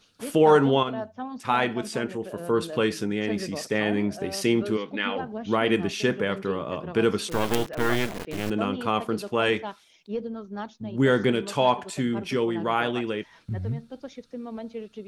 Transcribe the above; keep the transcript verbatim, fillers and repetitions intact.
Four and one, tied with Central for first place in the N E C standings. They seem to have now righted the ship after a, a bit of a struggle period and a non-conference play. We are going to talk to Joey Riley later.